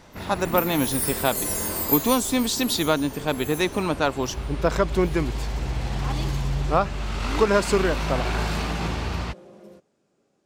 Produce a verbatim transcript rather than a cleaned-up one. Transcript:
هذا برنامج انتخابي وتونس وين باش تمشي بعد الانتخابات؟ هذا كل ما تعرفوش. انتخبت وندمت. ها؟ كلها سرية طلع.